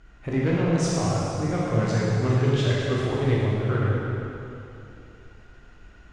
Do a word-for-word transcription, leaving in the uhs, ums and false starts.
Had he been on the spot, the uprising would have been checked before anyone heard it.